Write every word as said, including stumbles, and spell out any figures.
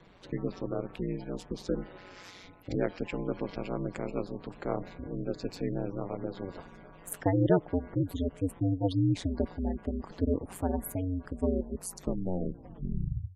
gospodarki. W związku z tym, jak to ciągle powtarzamy, każda złotówka inwestycyjna jest na wagę złota. W skali roku budżet jest najważniejszym dokumentem, który uchwala Sejmik Województwa M O L.